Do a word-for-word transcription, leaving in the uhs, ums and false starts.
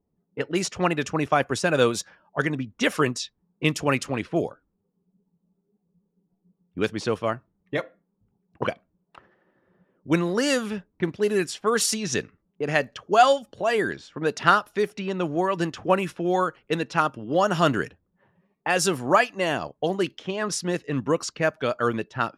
at least twenty to twenty-five percent of those are going to be different in twenty twenty-four. You with me so far? Yep. Okay. When LIV completed its first season, it had twelve players from the top fifty in the world and twenty-four in the top one hundred. As of right now, only Cam Smith and Brooks Koepka are in the top